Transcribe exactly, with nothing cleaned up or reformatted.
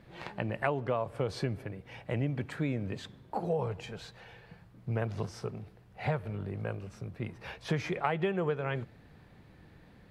and the Elgar First Symphony, and in between this gorgeous Mendelssohn, heavenly Mendelssohn piece. So she, I don't know whether I'm